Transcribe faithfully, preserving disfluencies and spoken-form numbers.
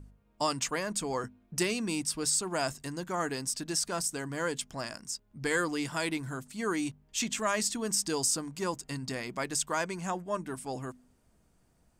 On Trantor, Day meets with Sareth in the gardens to discuss their marriage plans. Barely hiding her fury, she tries to instill some guilt in Day by describing how wonderful her